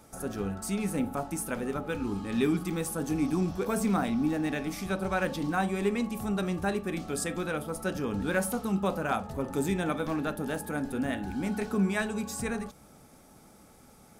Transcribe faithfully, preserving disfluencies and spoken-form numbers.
stagione. Sinisa infatti stravedeva per lui. Nelle ultime stagioni dunque quasi mai il Milan era riuscito a trovare a gennaio elementi fondamentali per il proseguo della sua stagione. Lo era stato un po' Tarab, qualcosina lo avevano dato Destro e Antonelli, mentre con Mihajlovic si era deciso